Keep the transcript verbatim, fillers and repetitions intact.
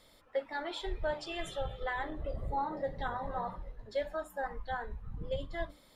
The commission purchased of land to form the town of Jeffersonton, later